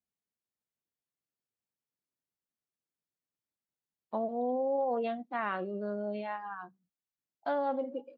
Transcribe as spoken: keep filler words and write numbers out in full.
โอ้ยังสาวอยู่เลยอ่ะเออเป็นพี่